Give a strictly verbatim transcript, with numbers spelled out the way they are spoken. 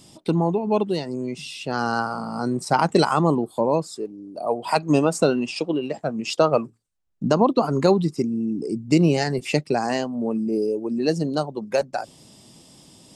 الموضوع برضو يعني مش عن ساعات العمل وخلاص، ال- او حجم مثلا الشغل اللي احنا بنشتغله. ده برضو عن جودة ال- الدنيا يعني بشكل عام، واللي واللي لازم ناخده بجد.